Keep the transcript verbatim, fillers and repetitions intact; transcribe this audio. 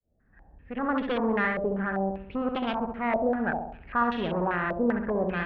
คือถ้ามันเกินเวลาจริงทางพี่ต้องรับผิดชอบเรื่องแบบค่าเสียเวลาที่มันเกินมา